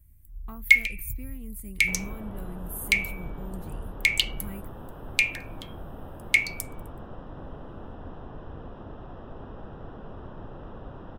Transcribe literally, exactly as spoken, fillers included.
After experiencing a mind-blowing sensual orgy, Mike